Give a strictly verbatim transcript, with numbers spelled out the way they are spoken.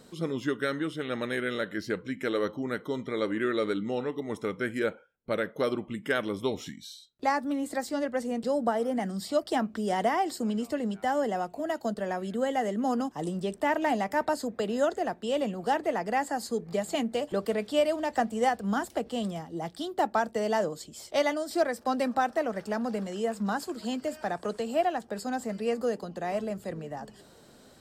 anunció cambios en la manera en la que se aplica la vacuna contra la viruela del mono como estrategia para cuadruplicar las dosis. La administración del presidente Joe Biden anunció que ampliará el suministro limitado de la vacuna contra la viruela del mono al inyectarla en la capa superior de la piel en lugar de la grasa subyacente, lo que requiere una cantidad más pequeña, la quinta parte de la dosis. El anuncio responde en parte a los reclamos de medidas más urgentes para proteger a las personas en riesgo de contraer la enfermedad.